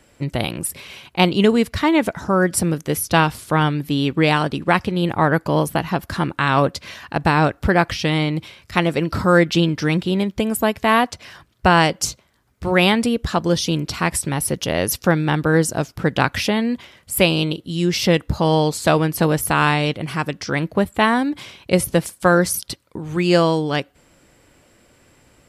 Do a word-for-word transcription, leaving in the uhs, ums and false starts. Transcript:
and things. And, you know, we've kind of heard some of this stuff from the Reality Reckoning articles that have come out about production, kind of encouraging drinking and things like that. But Brandy publishing text messages from members of production saying you should pull so-and-so aside and have a drink with them is the first real, like,